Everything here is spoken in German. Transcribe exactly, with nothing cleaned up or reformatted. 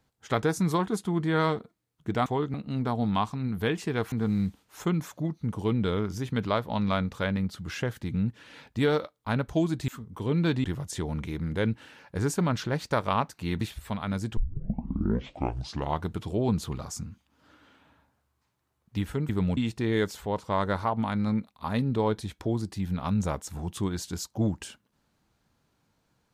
Stattdessen solltest du dir Gedanken darum machen, welche der folgenden fünf guten Gründe, sich mit Live-Online-Training zu beschäftigen, dir eine positive Gründe, die Motivation geben. Denn es ist immer ein schlechter Ratgeber, dich von einer Situationslage bedrohen zu lassen. Die fünf Motive, die ich dir jetzt vortrage, haben einen eindeutig positiven Ansatz. Wozu ist es gut?